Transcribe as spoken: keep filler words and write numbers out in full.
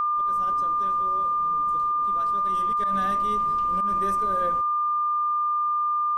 के साथ चलते हैं तो कि भाजपा का ये भी कहना है कि उन्होंने देश का